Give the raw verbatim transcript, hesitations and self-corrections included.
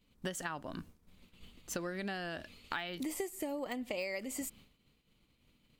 this album. So we're gonna I this is so unfair. This is